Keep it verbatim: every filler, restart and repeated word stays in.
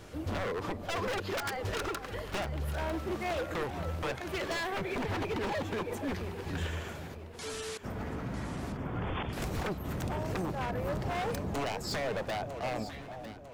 Oh. Oh my god. It's um, pretty great. Cool. Bye. Let's get that. Have a good have a good Oh my god, are you okay? Yeah, sorry about that. Um,